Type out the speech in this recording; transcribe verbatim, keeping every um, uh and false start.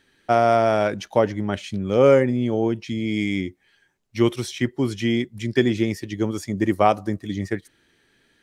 uh, de código em machine learning ou de, de outros tipos de, de inteligência, digamos assim, derivado da inteligência artificial.